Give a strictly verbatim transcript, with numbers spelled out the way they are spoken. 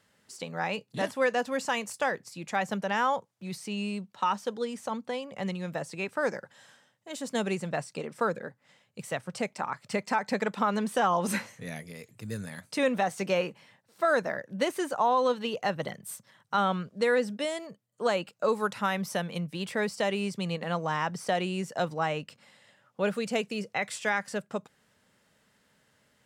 right? Yeah. That's where that's where science starts. You try something out, you see possibly something, and then you investigate further. It's just nobody's investigated further, except for TikTok. TikTok took it upon themselves. Yeah, get, get in there. To investigate further. This is all of the evidence. Um, there has been, like, over time, some in vitro studies, meaning in a lab studies of, like, what if we take these extracts of papaya